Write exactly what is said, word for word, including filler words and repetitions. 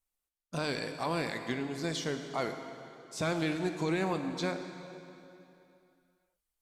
Abi, ama ya günümüzde şöyle abi sen verini koruyamayınca